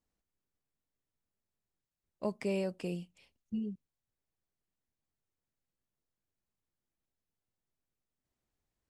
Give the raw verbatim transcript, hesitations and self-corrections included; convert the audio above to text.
Ok, ok. Sí.